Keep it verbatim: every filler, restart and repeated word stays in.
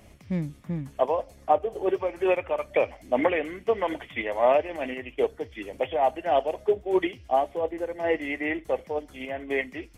അപ്പൊ അത് ഒരു പരിധി വരെ കറക്റ്റാണ്. നമ്മൾ എന്തും നമുക്ക് ചെയ്യാം, ആരും അനുകരിക്കുകയൊക്കെ ചെയ്യാം. പക്ഷെ അതിന് അവർക്കും കൂടി ആസ്വാദികരമായ രീതിയിൽ പെർഫോം ചെയ്യാൻ വേണ്ടി